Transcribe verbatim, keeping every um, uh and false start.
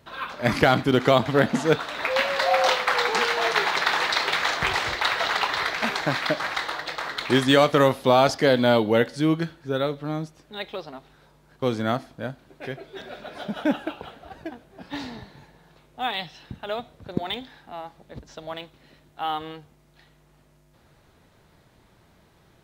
and come to the conference. He's the author of Flaska and uh, Werkzeug. Is that how it's pronounced? No, close enough. Close enough, yeah. Okay. All right. Hello. Good morning. Uh, if it's the morning. Um,